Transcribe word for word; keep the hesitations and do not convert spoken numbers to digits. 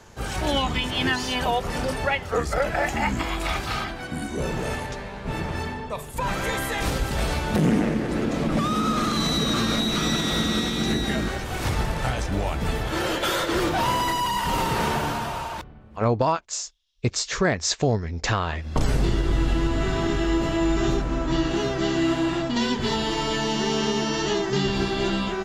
Oh, ringin angin. Oh, right. The fuck is that? Together as one. Autobots, it's transforming time.